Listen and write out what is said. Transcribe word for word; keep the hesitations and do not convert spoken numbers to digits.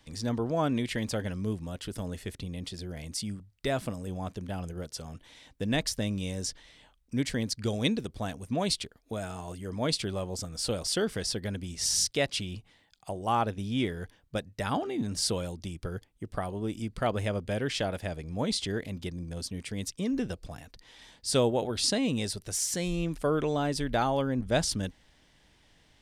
things. Number one, nutrients aren't going to move much with only fifteen inches of rain, so you definitely want them down in the root zone. The next thing is nutrients go into the plant with moisture. Well, your moisture levels on the soil surface are going to be sketchy a lot of the year, but down in soil deeper, you probably you probably have a better shot of having moisture and getting those nutrients into the plant. So what we're saying is with the same fertilizer dollar investment,